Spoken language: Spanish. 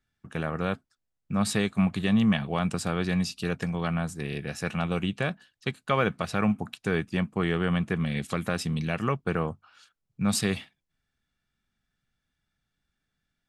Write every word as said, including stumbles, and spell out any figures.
porque la verdad, no sé, como que ya ni me aguanto, ¿sabes? Ya ni siquiera tengo ganas de, de hacer nada ahorita. Sé que acaba de pasar un poquito de tiempo y obviamente me falta asimilarlo, pero no sé.